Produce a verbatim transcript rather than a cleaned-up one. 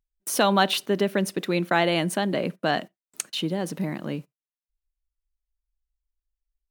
so much the difference between Friday and Sunday, but she does apparently.